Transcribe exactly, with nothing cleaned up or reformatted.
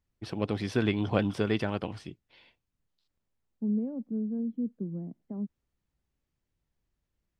什么东西是灵魂之类这样的东西。我没有真正去读诶，小